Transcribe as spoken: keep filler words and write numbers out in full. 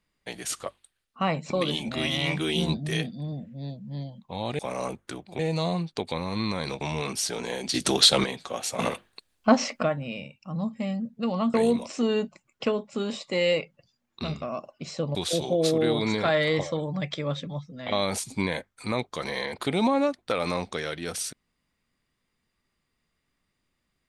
ないですか。はい、そうですリングインね。グインって。うんうんうんうんうん。あれかなって、これなんとかなんないのと思うんですよね。自動車メーカーさん。確かに、あの辺、でもなんか共今。通、共通して、なんうん。か一緒の方そうそう。それ法ををね、使えはい。そうな気はしますね。あーね、なんかね、車だったらなんかやりやすい。